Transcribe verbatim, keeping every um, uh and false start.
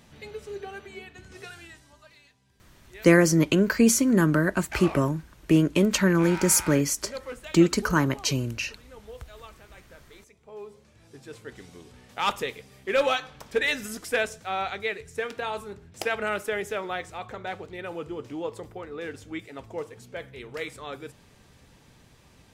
I think this is gonna be it. This is gonna be it. There is an increasing number of people being internally displaced due to climate change. You know, most L Rs have like that basic pose. It's just freaking boo. I'll take it. You know what? Today is a success. Uh, again, seven thousand seven hundred seventy-seven likes. I'll come back with Nina. We'll do a duel at some point later this week. And of course, expect a race and all that good stuff.